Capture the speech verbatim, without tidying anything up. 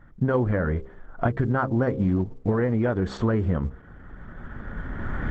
No, Harry, I could not let you or any other slay him.